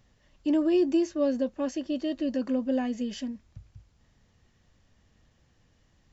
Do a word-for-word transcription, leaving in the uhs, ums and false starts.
In a way, this was the prosecutor to the globalization.